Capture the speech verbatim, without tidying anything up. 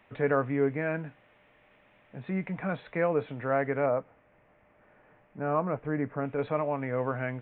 rotate our view again. And see, you can kind of scale this and drag it up. Now I'm going to three D print this. I don't want any overhangs.